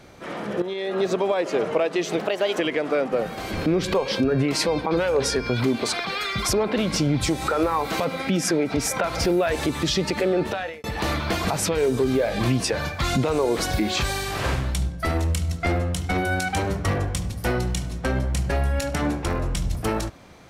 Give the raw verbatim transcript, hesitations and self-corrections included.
Не, не забывайте про отечественных производителей контента. Ну что ж, надеюсь, вам понравился этот выпуск. Смотрите YouTube-канал, подписывайтесь, ставьте лайки, пишите комментарии. А с вами был я, Витя. До новых встреч!